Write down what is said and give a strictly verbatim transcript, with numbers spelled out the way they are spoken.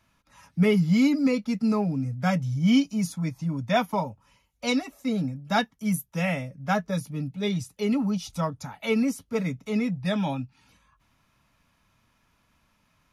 May he make it known that he is with you. Therefore, anything that is there that has been placed, any witch doctor, any spirit, any demon,